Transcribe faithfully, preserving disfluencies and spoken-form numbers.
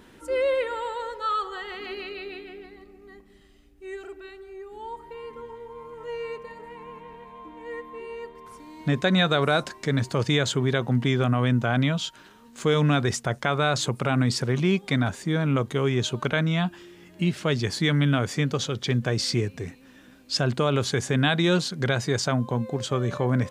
Netanya Daurat, que en estos días hubiera cumplido noventa años, fue una destacada soprano israelí que nació en lo que hoy es Ucrania y falleció en mil novecientos ochenta y siete. Saltó a los escenarios gracias a un concurso de jóvenes